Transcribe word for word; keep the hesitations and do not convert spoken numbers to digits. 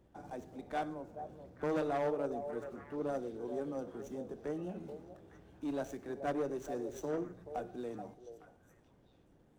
a explicarnos toda la obra de infraestructura del gobierno del presidente Peña y la secretaria de Sedesol al Pleno.